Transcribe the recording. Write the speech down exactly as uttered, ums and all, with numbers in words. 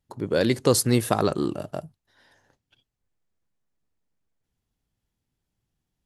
بيبقى ليك تصنيف على ال...